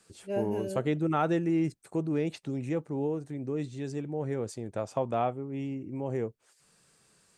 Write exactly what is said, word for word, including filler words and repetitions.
Tipo, só Aham. que aí do nada ele ficou doente de um dia pro outro, em dois dias ele morreu, assim, ele tava saudável e, e morreu.